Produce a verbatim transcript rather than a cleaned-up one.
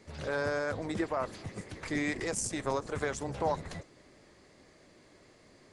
uh, um media bar que é acessível através de um toque